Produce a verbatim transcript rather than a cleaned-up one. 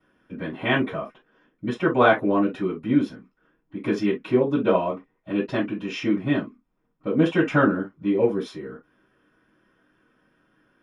had been handcuffed, Mister Black wanted to abuse him because he had killed the dog and attempted to shoot him. But Mister Turner, the overseer,